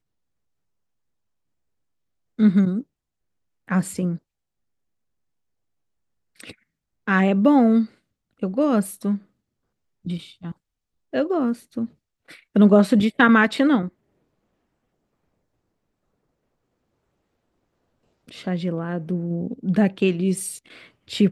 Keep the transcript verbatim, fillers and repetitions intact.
Uhum. Ah, sim. Ah, é bom. Eu gosto de chá. Eu gosto. Eu não gosto de chá mate, não. Chá gelado daqueles